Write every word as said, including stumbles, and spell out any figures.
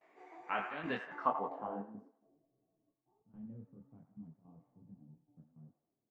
I've done this a couple times. I know for a fact, oh my gosh, we're going to